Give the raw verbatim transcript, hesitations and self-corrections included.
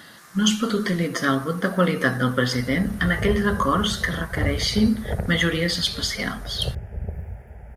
No es pot utilitzar el vot de qualitat del president en aquells acords que requereixin majories especials.